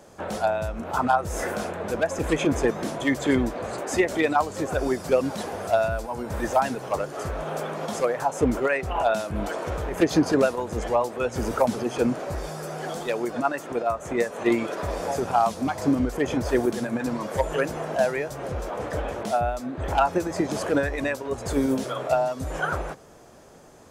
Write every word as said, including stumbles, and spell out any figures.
um, and has the best efficiency due to C F D analysis that we've done uh, when we've designed the product. So it has some great um, efficiency levels as well versus the competition. Yeah, we've managed with our C F D to have maximum efficiency within a minimum footprint area. Um, and I think this is just going to enable us to um,